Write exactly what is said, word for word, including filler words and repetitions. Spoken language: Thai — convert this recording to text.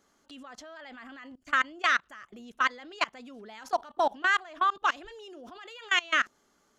กิฟต์วอเชอร์อะไรมาทั้งนั้นฉันอยากจะรีฟันและไม่อยากจะอยู่แล้วสกปรกมากเลยห้องปล่อยให้มันมีหนูเข้ามาได้ยังไงอะ